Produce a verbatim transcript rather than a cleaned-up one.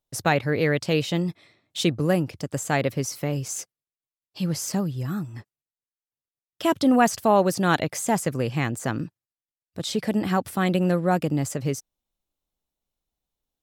Despite her irritation, she blinked at the sight of his face. He was so young. Captain Westfall was not excessively handsome, but she couldn't help finding the ruggedness of his